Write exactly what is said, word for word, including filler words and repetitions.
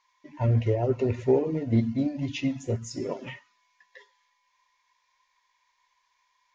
Anche altre forme di indicizzazione.